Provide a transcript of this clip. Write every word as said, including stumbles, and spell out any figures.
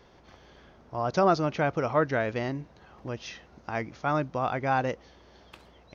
Well, I told him I was going to try to put a hard drive in, which I finally bought. I got it.